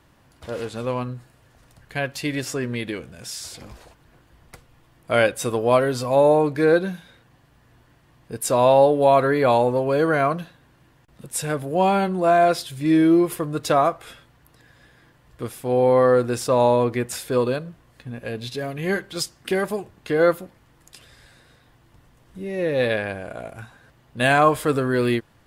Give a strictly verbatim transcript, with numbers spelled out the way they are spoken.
Oh, there's another one. Kind of tediously me doing this. So. Alright, so the water's all good. It's all watery all the way around. Let's have one last view from the top before this all gets filled in. Kind of edge down here. Just careful, careful. Yeah. Now for the really